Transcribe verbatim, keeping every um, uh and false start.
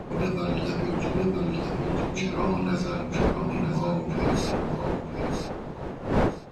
چرا نظر چرا نظر